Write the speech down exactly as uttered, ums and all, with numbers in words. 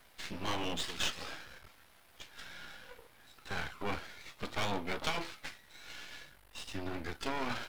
Мама услышала. Так, вот, потолок готов. Стена готова.